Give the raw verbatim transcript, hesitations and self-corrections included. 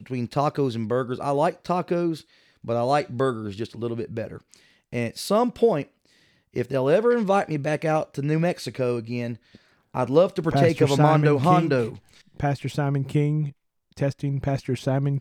between tacos and burgers. I like tacos, but I like burgers just a little bit better. And at some point, if they'll ever invite me back out to New Mexico again, I'd love to partake Pastor of a Simon Mondo King, Hondo. Pastor Simon King, testing Pastor Simon